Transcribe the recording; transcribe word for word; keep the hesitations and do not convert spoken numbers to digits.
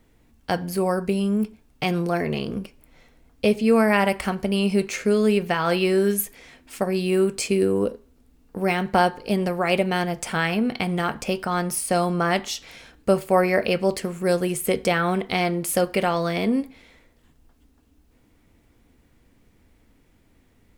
absorbing, and learning. If you are at a company who truly values for you to ramp up in the right amount of time and not take on so much before you're able to really sit down and soak it all in,